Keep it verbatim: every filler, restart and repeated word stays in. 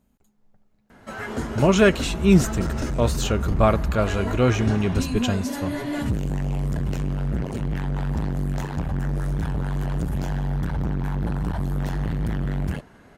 Może jakiś instynkt ostrzegł Bartka, że grozi mu niebezpieczeństwo.